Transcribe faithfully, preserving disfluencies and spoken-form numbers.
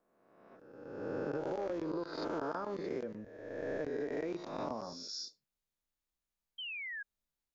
boy looks around him. Eight arms.